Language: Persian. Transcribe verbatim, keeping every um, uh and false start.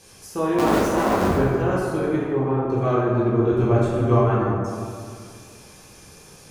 سایه اصلا بهتر از توی که با من تو قرار دادی با دو تا بچه تو دامنت.